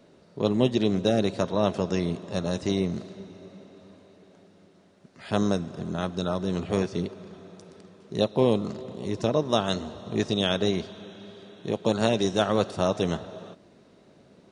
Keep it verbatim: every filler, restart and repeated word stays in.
والمجرم ذلك الرافضي الأثيم محمد بن عبد العظيم الحوثي يقول يترضى عنه ويثني عليه، يقول هذه دعوة فاطمة.